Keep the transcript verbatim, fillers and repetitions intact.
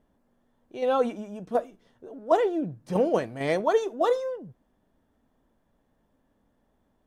You know, you, you put, what are you doing, man? What are you, what are you